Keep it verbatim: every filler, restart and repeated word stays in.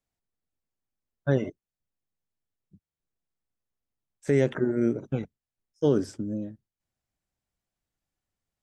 はい。制約、はい。そうですね。